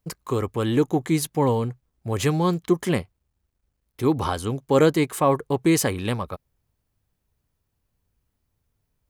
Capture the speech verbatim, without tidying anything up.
करपल्ल्यो cookies पळोवन म्हजें मन तुटलें. त्यो भाजूंक परत एक फावट अपेस आयिल्लें म्हाका.